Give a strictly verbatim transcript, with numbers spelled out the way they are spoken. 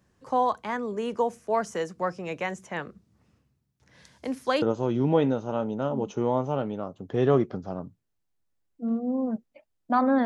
and legal forces working against him. Inflation. 그래서 유머 있는 사람이나 뭐 조용한 사람이나 좀 배려 깊은 사람. 음, 나는